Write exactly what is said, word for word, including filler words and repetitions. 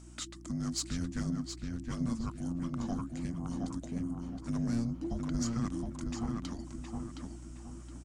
Nevsky again. Another armored car came around the corner, and a man poked his head out the car top.